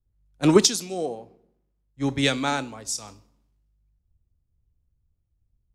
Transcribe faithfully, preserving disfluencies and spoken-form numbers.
And which is more, you'll be a man, my son.